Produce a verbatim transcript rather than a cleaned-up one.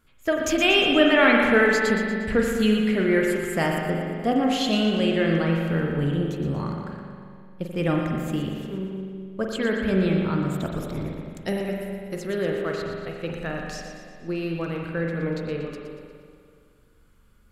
So today, women are encouraged to pursue career success, but then are shamed later in life for waiting too long if they don't conceive. What's your opinion on this double standard? I think it's, it's really unfortunate. I think that we want to encourage women to be able to